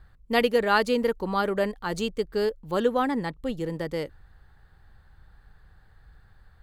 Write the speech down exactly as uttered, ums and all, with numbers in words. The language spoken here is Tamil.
நடிகர் ராஜேந்திர குமாருடன் அஜித்துக்கு வலுவான நட்பு இருந்தது.